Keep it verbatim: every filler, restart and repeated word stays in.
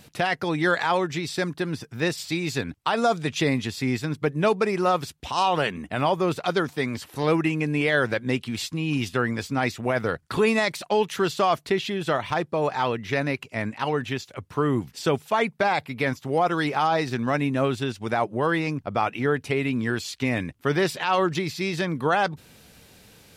Tackle your allergy symptoms this season. I love the change of seasons, but nobody loves pollen and all those other things floating in the air that make you sneeze during this nice weather. Kleenex Ultra Soft Tissues are hypoallergenic and allergist approved. So fight back against watery eyes and runny noses without worrying about irritating your skin. For this allergy season, grab